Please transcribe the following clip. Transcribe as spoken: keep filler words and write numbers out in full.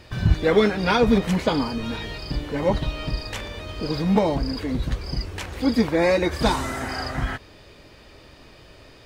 Yabona nawe mfethu umhlangane naye. Yabo? Ukuze umbone mfethu. Futhi vele kusasa